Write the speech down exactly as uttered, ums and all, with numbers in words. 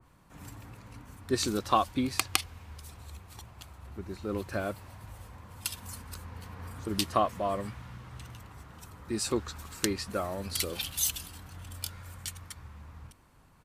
This is the top piece with this little tab. So it'll be top, bottom. These hooks face down, so